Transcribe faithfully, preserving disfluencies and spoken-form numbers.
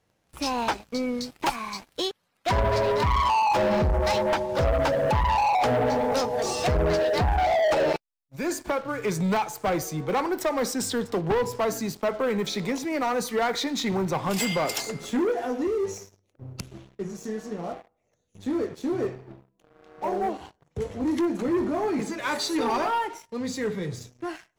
せんぱい頑張れがThis pepper is not spicy, but I'm gonna tell my sister it's the world's spiciest pepper, and if she gives me an honest reaction, she wins a hundred bucks. Chew it at least. Is it seriously hot? Chew it, chew it. Oh, what are you doing? Where are you going? Is it actually so hot? hot? Let me see your face.